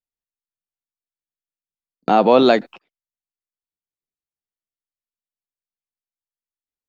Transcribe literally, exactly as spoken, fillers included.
انا بقول لك.